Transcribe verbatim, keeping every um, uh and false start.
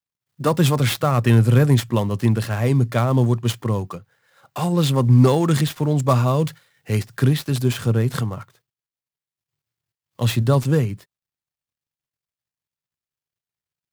Dat is wat er staat in het reddingsplan dat in de geheime kamer wordt besproken. Alles wat nodig is voor ons behoud, heeft Christus dus gereed gemaakt. Als je dat weet,